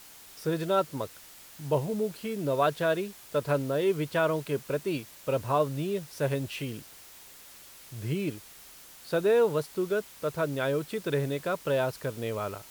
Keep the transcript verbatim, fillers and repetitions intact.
सृजनात्मक, बहुमुखी नवाचारी तथा नए विचारों के प्रति प्रभावनीय सहनशील। धीर, सदैव वस्तुगत तथा न्यायोचित रहने का प्रयास करने वाला।